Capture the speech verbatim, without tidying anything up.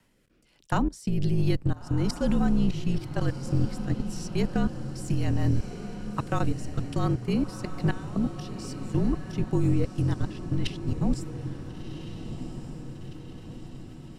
Tam sídlí jedna z nejsledovanějších televizních stanic světa, C N N. A právě z Atlanty se k nám přes Zoom připojuje i náš dnešní host,